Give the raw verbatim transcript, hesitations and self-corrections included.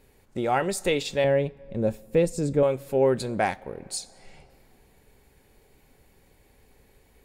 The arm is stationary and the fist is going forwards and backwards.